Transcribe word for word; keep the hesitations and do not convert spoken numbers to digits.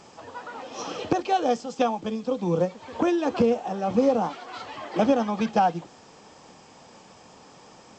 Perché adesso stiamo per introdurre quella che è la vera, la vera novità di